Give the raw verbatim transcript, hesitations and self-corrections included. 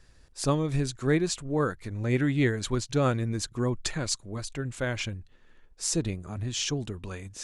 Some of his greatest work in later years was done in this grotesque Western fashion, sitting on his shoulder blades.